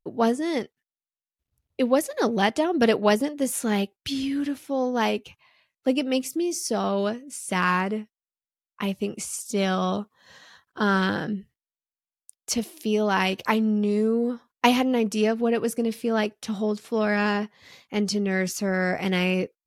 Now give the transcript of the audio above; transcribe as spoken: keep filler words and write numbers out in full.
it wasn't, it wasn't a letdown, but it wasn't this like beautiful, like, like it makes me so sad, I think still, um, to feel like I knew I had an idea of what it was going to feel like to hold Flora and to nurse her. And I